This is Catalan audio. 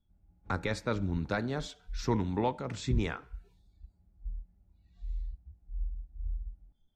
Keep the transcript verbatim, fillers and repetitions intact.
Aquestes muntanyes són un bloc hercinià.